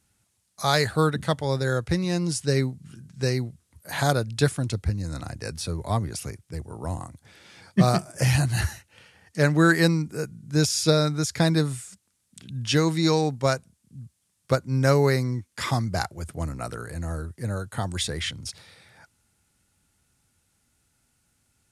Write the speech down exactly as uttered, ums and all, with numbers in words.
I heard a couple of their opinions. They they had a different opinion than I did, so obviously they were wrong. Uh, and and we're in this uh, this kind of jovial but but knowing combat with one another in our in our conversations.